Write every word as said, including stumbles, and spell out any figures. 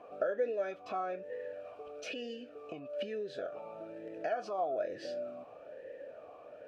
Urban Lifetime Tea Infuser. As always,